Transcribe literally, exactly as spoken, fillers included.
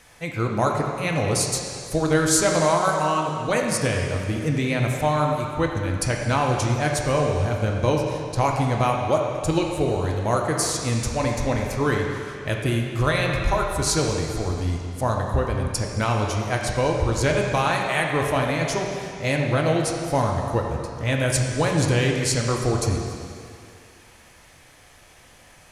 Anchor market analysts for their seminar on Wednesday of the Indiana Farm Equipment and Technology Expo. We'll have them both talking about what to look for in the markets in twenty twenty-three at the Grand Park facility for the Farm Equipment and Technology Expo, presented by Agra Financial and Reynolds Farm Equipment. And that's Wednesday, December fourteenth.